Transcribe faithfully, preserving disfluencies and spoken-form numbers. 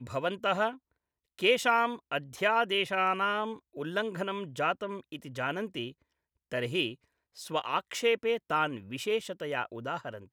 भवन्तः केषाम् अध्यादेशानाम् उल्लङ्घनं जातम् इति जानन्ति तर्हि स्वआक्षेपे तान् विशेषतया उदाहरन्तु।